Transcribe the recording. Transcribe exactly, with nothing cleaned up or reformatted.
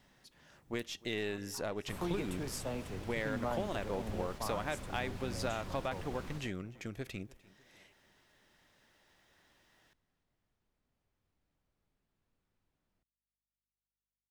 which is uh, which includes where Nicole and I both work. So I had I was uh, called back to work in June, June fifteenth.